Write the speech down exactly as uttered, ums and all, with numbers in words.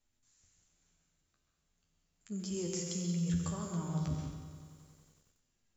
детский мир канал